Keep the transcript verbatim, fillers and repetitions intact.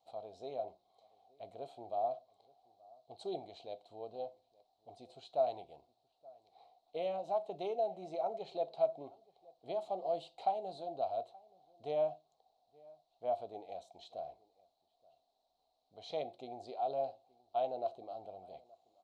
Pharisäern ergriffen war und zu ihm geschleppt wurde, um sie zu steinigen. Er sagte denen, die sie angeschleppt hatten: Wer von euch keine Sünde hat, der werfe den ersten Stein. Beschämt gingen sie alle, einer nach dem anderen, weg.